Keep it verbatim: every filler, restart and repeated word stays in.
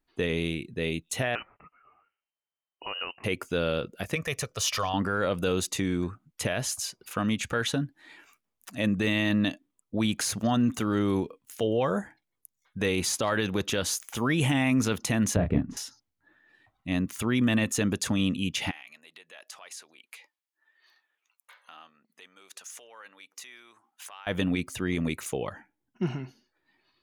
They they te- take the, I think they took the stronger of those two tests from each person. And then weeks one through four, they started with just three hangs of ten seconds and three minutes in between each hang. And they did that twice a week. Um, they moved to four in week two, five in week three, and week four. Mm-hmm.